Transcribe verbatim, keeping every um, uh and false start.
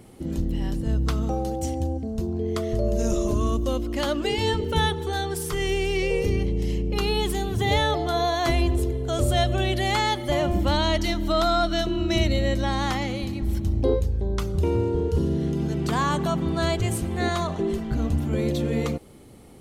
Path of old, the hope of coming back from sea is in their minds, 'cause every day they're fighting for the meaning in life. The dark of night is now complete.